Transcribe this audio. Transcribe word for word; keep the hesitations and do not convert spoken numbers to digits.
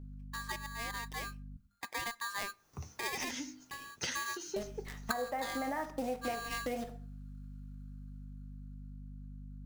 हल्का इसमें ना चिली फ्लेक्स